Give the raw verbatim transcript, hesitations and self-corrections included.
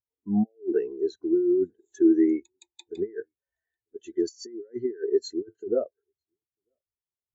molding is glued to the veneer. But you can see right here, it's lifted up.